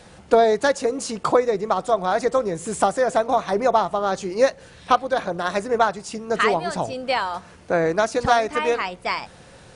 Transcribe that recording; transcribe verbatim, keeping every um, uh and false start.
对，在前期亏的已经把它赚回来，而且重点是撒塞的三矿还没有办法放下去，因为他部队很难，还是没办法去清那只王虫。还没有清掉。对，那现在这边还在。